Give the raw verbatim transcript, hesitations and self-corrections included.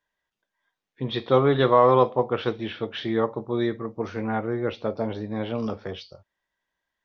Fins i tot li llevava la poca satisfacció que podia proporcionar-li gastar tants diners en la festa.